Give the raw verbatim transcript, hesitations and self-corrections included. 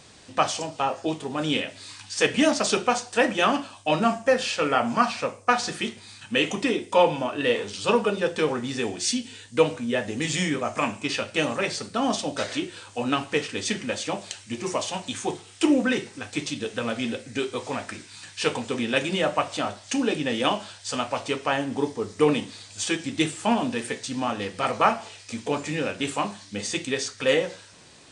Passons par autre manière. C'est bien, ça se passe très bien, on empêche la marche pacifique, mais écoutez, comme les organisateurs le disaient aussi, donc il y a des mesures à prendre, que chacun reste dans son quartier, on empêche les circulations, de toute façon, il faut troubler la quiétude dans la ville de Conakry. Chers compatriotes, la Guinée appartient à tous les Guinéens, ça n'appartient pas à un groupe donné. Ceux qui défendent effectivement les barbares, qui continuent à la défendre, mais ce qui reste clair,